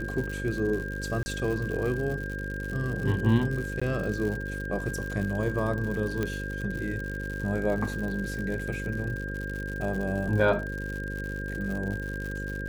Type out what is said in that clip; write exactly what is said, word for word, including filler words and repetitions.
geguckt für so zwanzigtausend Euro äh, mhm. ungefähr. Also ich brauche jetzt auch keinen Neuwagen oder so. Ich finde eh, Neuwagen ist immer so ein bisschen Geldverschwendung. Aber ja. Genau.